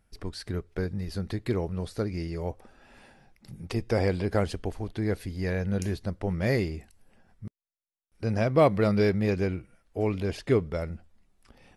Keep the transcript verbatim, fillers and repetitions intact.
Facebookgrupper, ni som tycker om nostalgi och titta hellre kanske på fotografier än att lyssna på mig. Den här babblande medelålders gubben